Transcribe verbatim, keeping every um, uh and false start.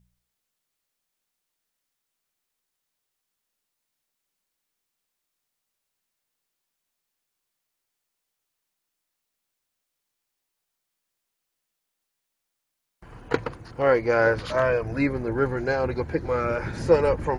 Alright guys, I am leaving the river now to go pick my son up from